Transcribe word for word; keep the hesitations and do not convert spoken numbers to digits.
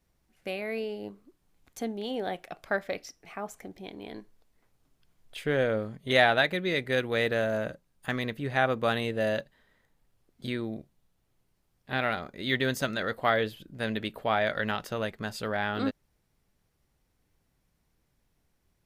very, to me, like a perfect house companion. True. Yeah, that could be a good way to, I mean, if you have a bunny that you, I don't know, you're doing something that requires them to be quiet or not to like mess around. Mm-hmm.